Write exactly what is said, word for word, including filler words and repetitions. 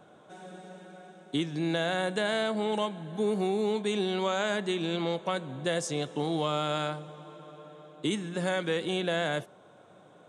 إذ ناداه ربه بالواد المقدس طوى اذهب إلى